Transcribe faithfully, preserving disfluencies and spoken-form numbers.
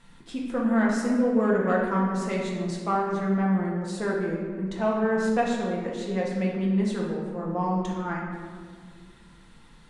Keep from her a single word of our conversation as far as your memory will serve you, and tell her especially that she has made me miserable for a long time.